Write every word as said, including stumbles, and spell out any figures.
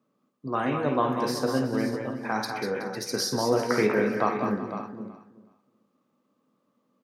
Lying along the southern rim of Pasture is the smaller crater Bachmann.